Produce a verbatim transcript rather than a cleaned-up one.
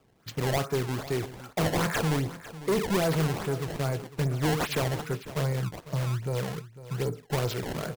Wat evite actually APIs on the server side and York JavaScript client on the the browser side.